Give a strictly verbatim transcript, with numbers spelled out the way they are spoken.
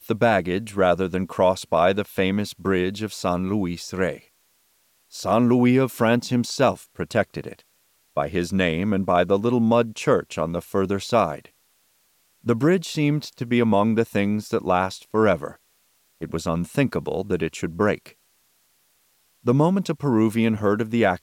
the baggage rather than cross by the famous bridge of San Luis Rey. San Louis of France himself protected it, by his name and by the little mud church on the further side. The bridge seemed to be among the things that last forever. It was unthinkable that it should break. The moment a Peruvian heard of the accident,